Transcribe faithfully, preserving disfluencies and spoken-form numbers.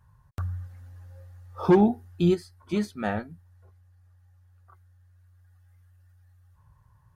Who is this man?